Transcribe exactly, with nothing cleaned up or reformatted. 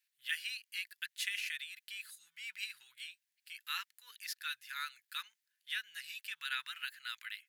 यही एक अच्छे शरीर की खूबी भी होगी कि आपको इसका ध्यान कम या नहीं के बराबर रखना पड़े।